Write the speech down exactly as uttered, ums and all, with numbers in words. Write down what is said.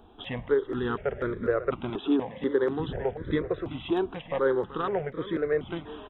siempre le ha, pertene- le ha pertenecido y tenemos los tiempos suficientes para demostrarlo. Muy posiblemente